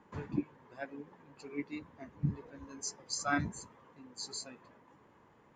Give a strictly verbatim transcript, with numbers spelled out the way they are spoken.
Working on the value, integrity and independence of science in society.